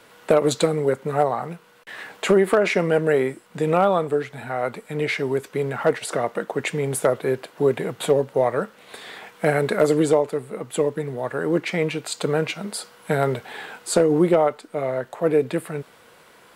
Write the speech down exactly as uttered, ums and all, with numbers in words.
that was done with nylon. To refresh your memory, the nylon version had an issue with being hygroscopic, which means that it would absorb water, and as a result of absorbing water, it would change its dimensions. And so we got uh, quite a different